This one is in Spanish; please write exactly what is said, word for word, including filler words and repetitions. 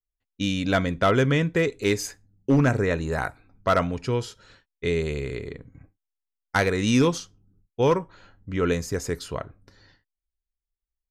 Y lamentablemente es una realidad para muchos eh, agredidos por violencia sexual.